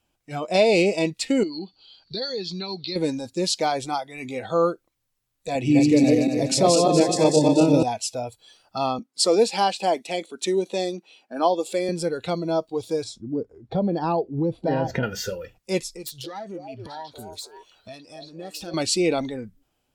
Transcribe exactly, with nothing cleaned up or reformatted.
You know, A, and two, there is no given that this guy's not going to get hurt, that he's going to excel at the next level, and none of that stuff. Um, so this hashtag Tank for Tua thing, and all the fans that are coming up with this, w- coming out with that, yeah, that's kind of silly. It's it's driving me bonkers. And and the next time I see it, I'm gonna